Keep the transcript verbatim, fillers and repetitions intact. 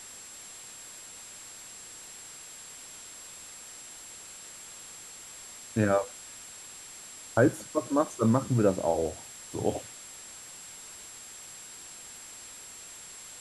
Ja, falls du was machst, dann machen wir das auch. So.